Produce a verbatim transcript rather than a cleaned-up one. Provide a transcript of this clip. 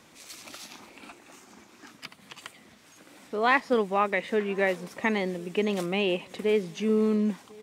The last little vlog I showed you guys was kind of in the beginning of May. Today's June